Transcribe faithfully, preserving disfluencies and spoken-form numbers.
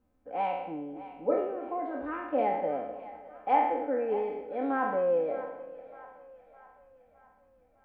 Ask me, where do you record your podcast at? At the crib, in my bed.